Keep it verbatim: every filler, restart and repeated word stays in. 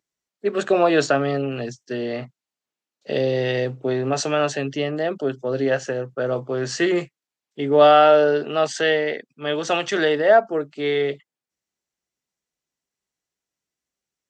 Y pues como ellos también, este, eh, pues más o menos entienden, pues podría ser, pero pues sí, igual, no sé, me gusta mucho la idea porque